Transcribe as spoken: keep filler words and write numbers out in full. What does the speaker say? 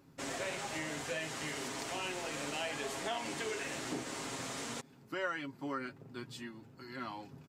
Thank you, thank you. Finally, the night has come to an end. Very important that you, you know,